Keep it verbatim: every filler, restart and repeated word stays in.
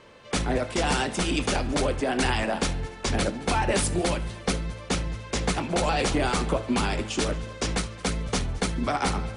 And you can't thief that goat you neither. And the baddest goat. And boy can't cut my throat. Bam.